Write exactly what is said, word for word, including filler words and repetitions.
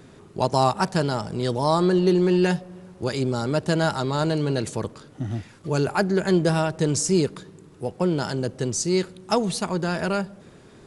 وطاعتنا نظاما للملة وإمامتنا أمانا من الفرق. والعدل عندها تنسيق، وقلنا أن التنسيق أوسع دائرة